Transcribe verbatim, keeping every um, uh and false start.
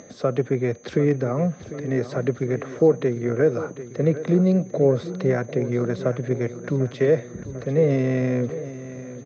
certificate three down, then certificate four take you rather. Then cleaning course they are take you certificate two che, then